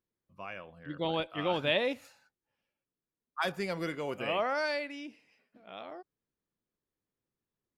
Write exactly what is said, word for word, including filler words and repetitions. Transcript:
Vial here. You're going with, you're uh, going with A? I think I'm going to go with A. All righty. All right.